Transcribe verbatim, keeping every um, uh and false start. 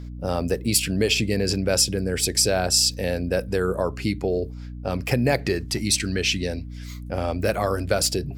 um, that Eastern Michigan is invested in their success, and that there are people um, connected to Eastern Michigan um, that are invested